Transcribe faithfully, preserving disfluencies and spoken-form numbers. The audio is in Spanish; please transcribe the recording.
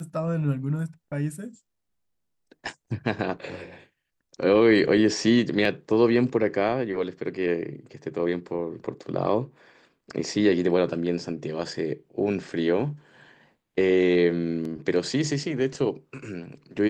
estado en alguno de estos países? Oye, oye, sí, mira, todo bien por acá. Yo igual espero que, que esté todo bien por, por tu lado. Y sí, aquí, bueno, también Santiago hace un frío. Eh, pero sí, sí, sí, de hecho, yo